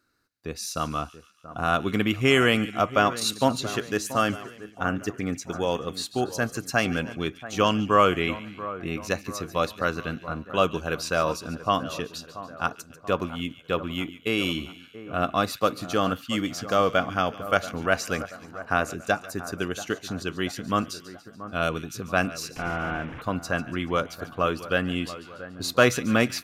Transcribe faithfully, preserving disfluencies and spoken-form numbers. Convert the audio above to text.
this summer. Uh, we're going to be hearing about sponsorship this time and dipping into the world of sports entertainment with John Brody, the Executive Vice President and Global Head of Sales and Partnerships at W W E. Uh, I spoke to John a few weeks ago about how professional wrestling has adapted to the restrictions of recent months uh, with its events and content reworked for closed venues. The space it makes